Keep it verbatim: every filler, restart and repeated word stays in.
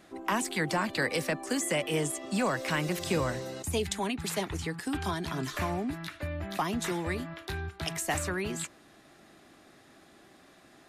Ask your doctor if Epclusa is your kind of cure. Save twenty percent with your coupon on home, fine jewelry, accessories,